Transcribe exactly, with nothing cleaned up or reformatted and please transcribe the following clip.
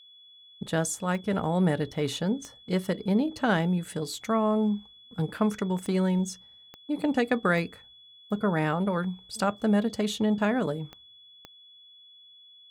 Just like in all meditations, if at any time you feel strong, uncomfortable feelings, you can take a break, look around, or stop the meditation entirely.